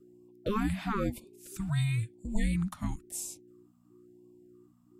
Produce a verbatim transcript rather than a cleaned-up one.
I have three raincoats.